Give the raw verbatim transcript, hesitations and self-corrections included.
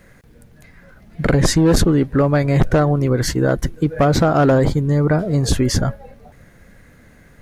Recibe su diploma en esta universidad y pasa a la de Ginebra, en Suiza.